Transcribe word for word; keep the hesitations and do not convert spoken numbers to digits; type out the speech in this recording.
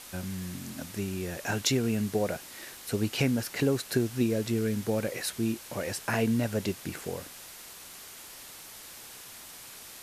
um, the uh, Algerian border. So we came as close to the Algerian border as we or as I never did before.